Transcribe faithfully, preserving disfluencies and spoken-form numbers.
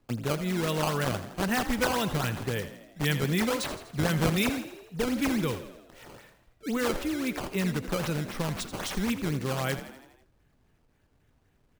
W L R M on Happy Valentine's Day. Bienvenidos, bienvenue, bienvenido. We're a few weeks into President Trump's sweeping drive